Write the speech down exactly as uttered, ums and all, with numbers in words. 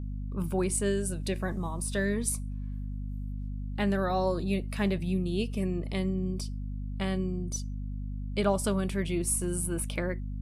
voices of different monsters, and they're all u- kind of unique, and and and it also introduces this character